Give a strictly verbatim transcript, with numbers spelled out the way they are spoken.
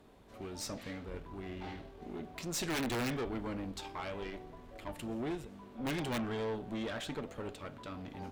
was something that we were considering doing, but we weren't entirely comfortable with. Moving to Unreal, we actually got a prototype done in